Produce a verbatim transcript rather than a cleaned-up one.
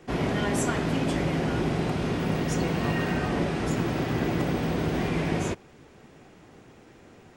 And then I saw him featured in um, State of